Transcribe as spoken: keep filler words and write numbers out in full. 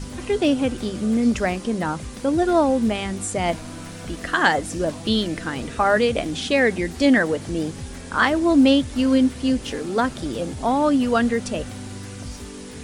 After they had eaten and drank enough, the little old man said, "Because you have been kind-hearted and shared your dinner with me, I will make you in future lucky in all you undertake."